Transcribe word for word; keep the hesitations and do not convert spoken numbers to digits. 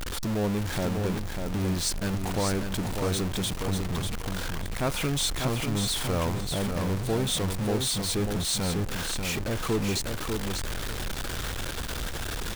of the morning had been eased and quiet to the present disappointment. Catherine's countenance fell, and in a voice of most sincere concern, she echoed Miss